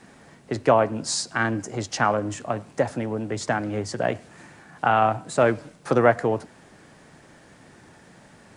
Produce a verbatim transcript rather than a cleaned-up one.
his guidance and his challenge, I definitely wouldn't be standing here today. Uh, so, for the record,